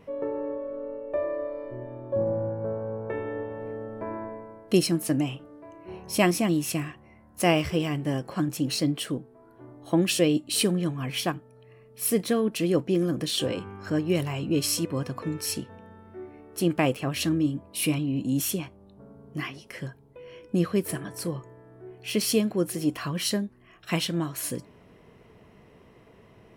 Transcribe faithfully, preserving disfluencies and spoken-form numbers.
弟兄姊妹，想象一下，在黑暗的矿井深处，洪水汹涌而上，四周只有冰冷的水和越来越稀薄的空气，近百条生命悬于一线。那一刻，你会怎么做？是先顾自己逃生，还是冒死